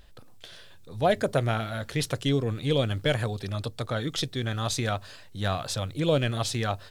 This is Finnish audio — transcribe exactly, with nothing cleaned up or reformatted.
Vaikka tämä Krista Kiurun iloinen perheuutinen on totta kai yksityinen asia ja se on iloinen asia,